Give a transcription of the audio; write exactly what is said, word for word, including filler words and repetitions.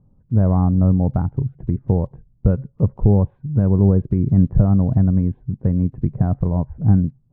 there are no more battles to be fought. But of course, there will always be internal enemies that they need to be careful of, and